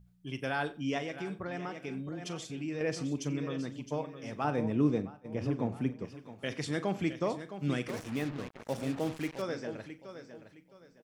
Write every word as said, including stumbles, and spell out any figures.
Literal, y hay aquí un problema que muchos líderes y muchos miembros de un equipo evaden, eluden, que es el conflicto. Pero es que si no hay conflicto, no hay crecimiento. Ojo, un conflicto desde el